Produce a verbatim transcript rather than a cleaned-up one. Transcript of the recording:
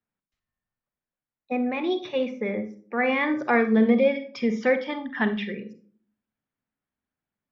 In many cases, brands are limited to certain countries.